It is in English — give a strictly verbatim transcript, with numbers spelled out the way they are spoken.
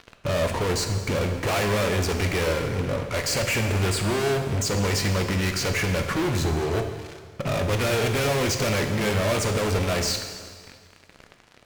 Uh, of course, Gaira is a big uh, you know, exception to this rule. In some ways, he might be the exception that proves the rule. Uh, but that, that always done it, you know, I thought that was a nice